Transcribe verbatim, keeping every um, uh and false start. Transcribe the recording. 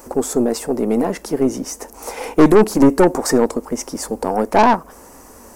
consommation des ménages qui résiste. Et donc il est temps pour ces entreprises qui sont en retard